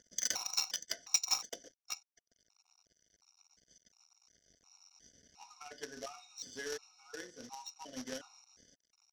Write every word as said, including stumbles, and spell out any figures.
Everybody, this is Eric and Gun.